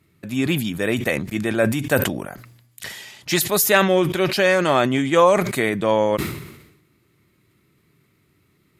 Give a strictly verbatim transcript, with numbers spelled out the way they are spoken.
di rivivere i tempi della dittatura. Ci spostiamo oltreoceano a New York e do